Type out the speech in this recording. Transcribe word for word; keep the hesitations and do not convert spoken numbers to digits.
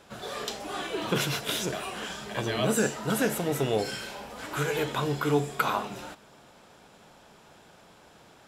あのなぜなぜそもそもウクレレパンクロッカー